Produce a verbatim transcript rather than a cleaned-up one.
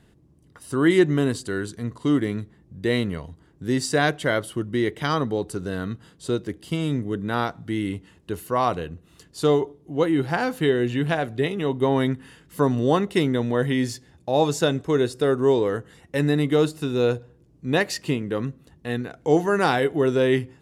three administrators, including Daniel. These satraps would be accountable to them so that the king would not be defrauded. So what you have here is you have Daniel going from one kingdom where he's all of a sudden put as third ruler, and then he goes to the next kingdom, and overnight where they